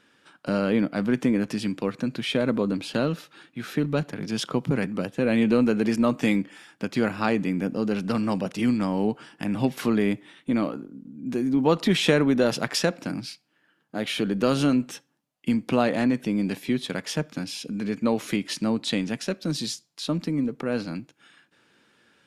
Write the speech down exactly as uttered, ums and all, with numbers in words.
uh, you know, everything that is important to share about themselves, you feel better. You just cooperate better, and you know that there is nothing that you are hiding that others don't know, but you know. And hopefully, you know, the, what you share with us, acceptance, actually doesn't imply anything in the future. Acceptance, there is no fix, no change. Acceptance is something in the present.